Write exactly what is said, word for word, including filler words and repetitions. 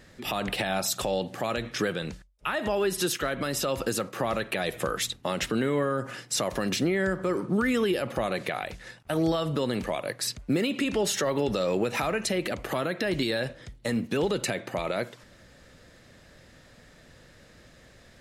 podcast called Product Driven. I've always described myself as a product guy first, entrepreneur, software engineer, but really a product guy. I love building products. Many people struggle though with how to take a product idea and build a tech product